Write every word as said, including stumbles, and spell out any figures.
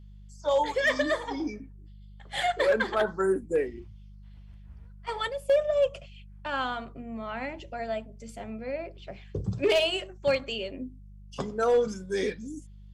So easy. When's my birthday? I want to say like um March or like December. Sure. May fourteenth. She knows this.